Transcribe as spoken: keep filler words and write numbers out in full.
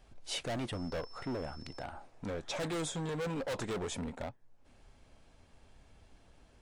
시간이 좀 더 흘러야 합니다. 네, 차 교수님은 어떻게 보십니까?